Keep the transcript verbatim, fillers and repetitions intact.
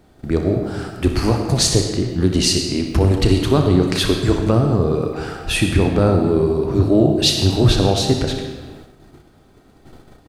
bureau, de pouvoir constater le décès. Et pour le territoire, d'ailleurs, qu'il soit urbain, euh, suburbain ou euh, ruraux, c'est une grosse avancée parce que